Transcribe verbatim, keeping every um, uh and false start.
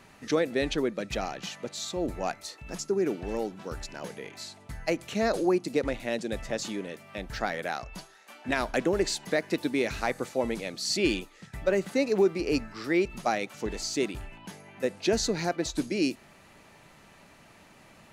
Joint venture with Bajaj, but so what? That's the way the world works nowadays. I can't wait to get my hands on a test unit and try it out. Now, I don't expect it to be a high-performing M C, but I think it would be a great bike for the city. That just so happens to be